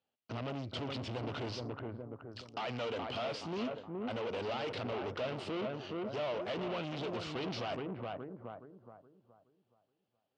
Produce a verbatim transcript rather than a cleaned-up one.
And I'm only talking to them because I know them personally, I know what they're like, I know what they're going through. Yo, anyone who's at the fringe, like,